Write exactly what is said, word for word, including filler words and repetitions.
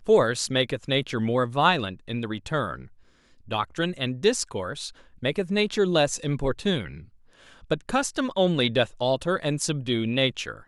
Force maketh nature more violent in the return. Doctrine and discourse maketh nature less importune. But custom only doth alter and subdue nature.